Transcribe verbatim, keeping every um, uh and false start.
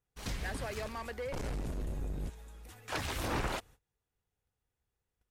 That's why your mama dead.